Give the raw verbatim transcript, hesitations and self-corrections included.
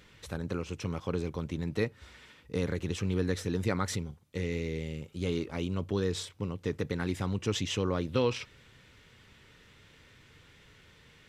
estar entre los ocho mejores del continente eh, requieres un nivel de excelencia máximo. Eh, y ahí, ahí no puedes, bueno, te, te penaliza mucho si solo hay dos.